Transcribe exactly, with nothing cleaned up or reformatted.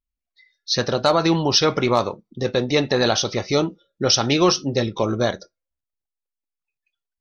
Se trataba de un museo privado, dependiente de la asociación Los Amigos del Colbert.